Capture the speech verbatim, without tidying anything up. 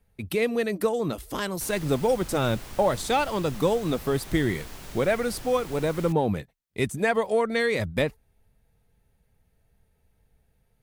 a game-winning goal in the final seconds of overtime, or a shot on the goal in the first period. Whatever the sport, whatever the moment, it's never ordinary at Bet.